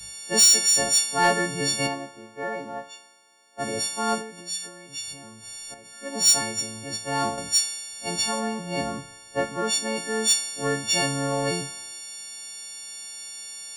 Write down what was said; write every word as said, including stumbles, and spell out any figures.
This success bothered his relatives very much, and his father discouraged him by criticizing his ballads and telling him that verse makers were generally